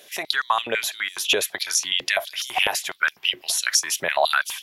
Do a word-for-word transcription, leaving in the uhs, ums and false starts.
I think your mom knows who he is just because he definitely he has to have been people's sexiest man alive.